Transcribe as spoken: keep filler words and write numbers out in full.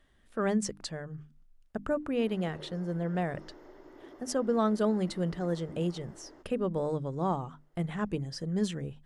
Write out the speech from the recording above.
Forensic term, appropriating actions and their merit, and so belongs only to intelligent agents, capable of a law, and happiness and misery.